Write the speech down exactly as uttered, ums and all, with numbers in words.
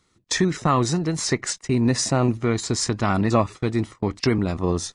two thousand sixteen Nissan Versa sedan is offered in four trim levels.